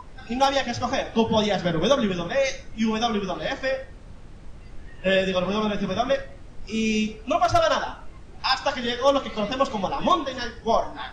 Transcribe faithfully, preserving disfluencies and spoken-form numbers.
y no había que escoger. Tú podías ver W W E y W W F, eh, digo W W E, y no pasaba nada. Hasta que llegó lo que conocemos como la Monday Night War.